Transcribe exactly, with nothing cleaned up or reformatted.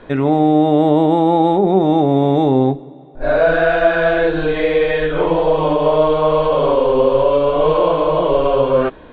هللويا.